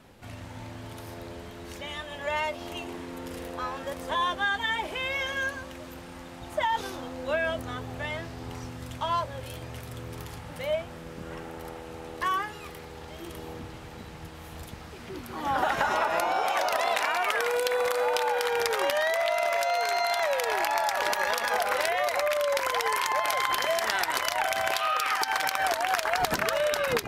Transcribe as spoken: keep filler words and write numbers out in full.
Standing right here on the top of the hill, telling the world, my friends, all of you, babe, I